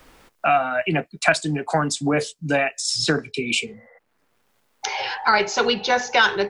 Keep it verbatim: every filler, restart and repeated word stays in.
uh, in a test in accordance with that certification? All right, so we've just gotten a